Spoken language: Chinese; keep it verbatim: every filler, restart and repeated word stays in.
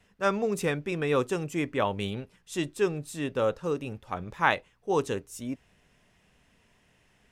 那目前并没有证据表明是政治的特定团派或者集